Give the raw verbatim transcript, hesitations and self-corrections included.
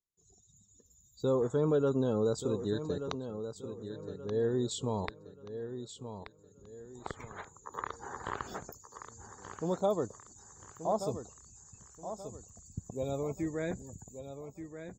So if anybody doesn't know, that's so what a deer tag doesn't know, that's what a deer tag. Very small, very small, very small. And we're covered. Awesome. Awesome. You got another one too, Ray? You got another one too, Ray?